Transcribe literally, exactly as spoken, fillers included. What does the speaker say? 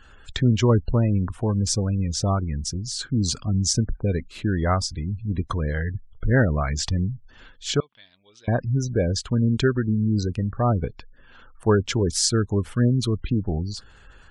to enjoy playing before miscellaneous audiences whose unsympathetic curiosity, he declared, paralyzed him. Chopin was at his best when interpreting music in private, for a choice circle of friends or pupils.